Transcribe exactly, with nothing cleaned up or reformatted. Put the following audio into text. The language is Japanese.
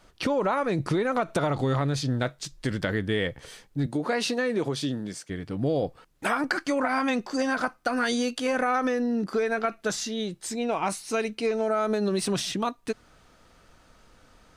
今日ラーメン食えなかったからこういう話になっちゃってるだけで、で誤解しないでほしいんですけれども、なんか今日ラーメン食えなかったな、家系ラーメン食えなかったし、次のあっさり系のラーメンの店も閉まって